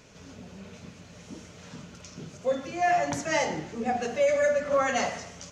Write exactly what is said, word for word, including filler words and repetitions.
Portia and Sven, who have the favor of the coronet.